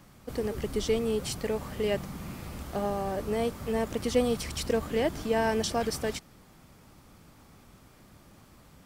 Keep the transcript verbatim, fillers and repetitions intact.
На протяжении четырех лет. На, на протяжении этих четырех лет я нашла достаточно